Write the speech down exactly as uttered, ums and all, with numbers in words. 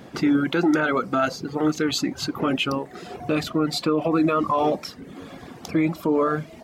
two, it doesn't matter what bus, as long as they're sequential. Next one, still holding down Alt, three and four.